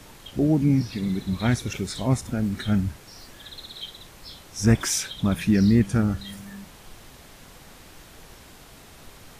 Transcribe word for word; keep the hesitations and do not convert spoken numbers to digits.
Boden, den wir mit dem Reißverschluss raustrennen können. sechs mal vier Meter.